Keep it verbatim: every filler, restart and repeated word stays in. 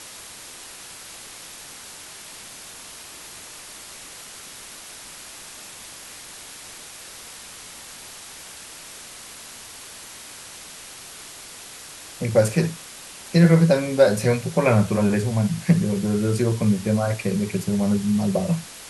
Y pues que yo creo que también va- se ve un poco la naturaleza humana. Yo, yo, yo sigo con mi tema de que, de que el ser humano es un malvado.